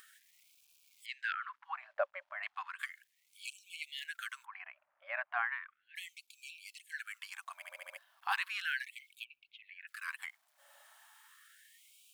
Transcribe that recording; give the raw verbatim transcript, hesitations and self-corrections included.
இந்த அணுப்போரில் தப்பி பிழைப்பவர்கள் இருமயமான கடுங்குளிரை ஏறத்தாழ ஓராண்டுக்கு மேல் எதிர்கொள்ள வேண்டியிருக்கும் அறிவியலாளர்கள் கணித்துச் சொல்லி இருக்கிறார்கள்.